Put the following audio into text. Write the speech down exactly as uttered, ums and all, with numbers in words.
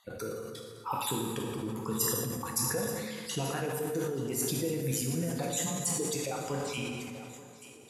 absolut totul bucățică cu bucățică și la care văd deschidere, viziune, dar și o înțelegere a pătrii